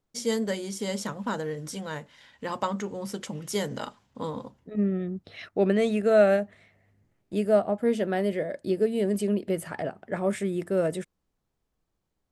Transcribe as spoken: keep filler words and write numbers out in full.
先的一些想法的人进来，然后帮助公司重建的。嗯嗯，我们的一个一个 operation manager，一个运营经理被裁了，然后是一个就是。